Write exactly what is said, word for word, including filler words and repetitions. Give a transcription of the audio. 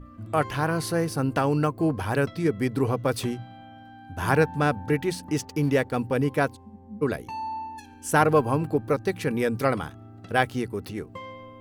अठार सय सन्ताउन्नको भारतीय विद्रोहपछि भारतमा ब्रिटिस इस्ट इन्डिया कम्पनीका लाई सार्वभौमको प्रत्यक्ष नियन्त्रणमा राखिएको थियो।